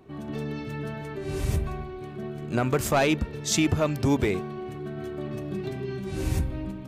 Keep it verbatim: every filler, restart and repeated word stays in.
Number five, Shibham Dubey.